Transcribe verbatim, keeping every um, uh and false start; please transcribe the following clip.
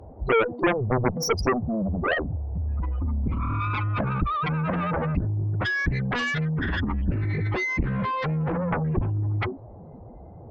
Затем будет совсем индивидуально.